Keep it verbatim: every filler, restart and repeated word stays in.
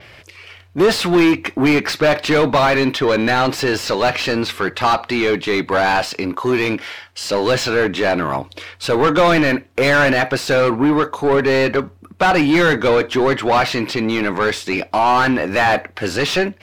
This week, we expect Joe Biden to announce his selections for top D O J brass, including Solicitor General. So we're going to air an episode we recorded about a year ago at George Washington University on that position.